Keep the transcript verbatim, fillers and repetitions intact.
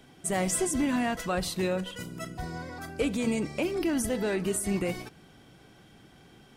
Benzersiz bir hayat başlıyor. Ege'nin en gözde bölgesinde